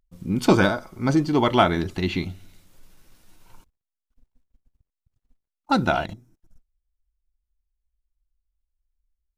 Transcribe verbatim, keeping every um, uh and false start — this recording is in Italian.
Non so se hai mai sentito parlare del Tai Chi. Ma dai.